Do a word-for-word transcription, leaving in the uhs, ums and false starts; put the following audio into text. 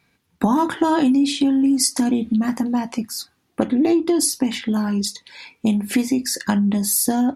Barkla initially studied mathematics but later specialised in physics under Sir